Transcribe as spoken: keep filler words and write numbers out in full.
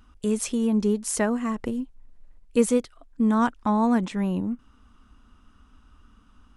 Is he indeed so happy? Is it not all a dream?